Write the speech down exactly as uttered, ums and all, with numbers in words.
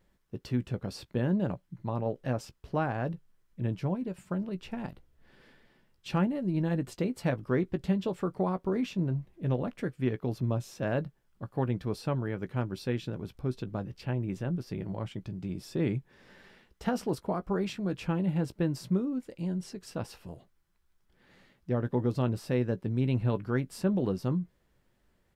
The two took a spin in a Model S Plaid and enjoyed a friendly chat. China and the United States have great potential for cooperation in, in electric vehicles, Musk said, according to a summary of the conversation that was posted by the Chinese embassy in Washington, D C Tesla's cooperation with China has been smooth and successful. The article goes on to say that the meeting held great symbolism